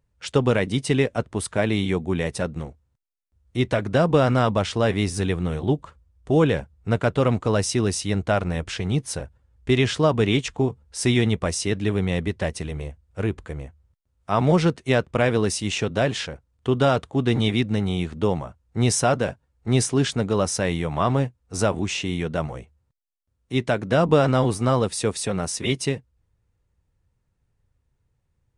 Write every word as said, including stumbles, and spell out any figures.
чтобы родители отпускали ее гулять одну. И тогда бы она обошла весь заливной луг, поле, на котором колосилась янтарная пшеница, перешла бы речку с ее непоседливыми обитателями, рыбками. А может, и отправилась еще дальше, туда, откуда не видно ни их дома, ни сада, не слышно голоса ее мамы, зовущей ее домой. И тогда бы она узнала все-все на свете,